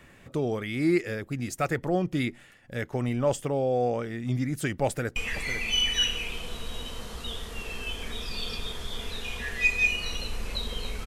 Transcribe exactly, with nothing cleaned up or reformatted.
Eh, quindi state pronti eh, con il nostro indirizzo di posta elettronica.